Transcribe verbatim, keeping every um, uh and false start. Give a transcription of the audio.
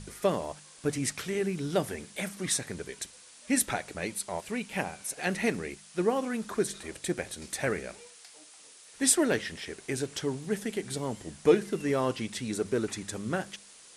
far, but he's clearly loving every second of it. His packmates are three cats and Henry, the rather inquisitive Tibetan Terrier. This relationship is a terrific example both of the R G T's ability to match